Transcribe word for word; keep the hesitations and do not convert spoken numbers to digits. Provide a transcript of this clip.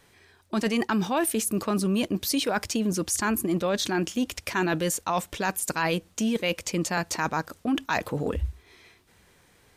Unter den am häufigsten konsumierten psychoaktiven Substanzen in Deutschland liegt Cannabis auf Platz drei, direkt hinter Tabak und Alkohol.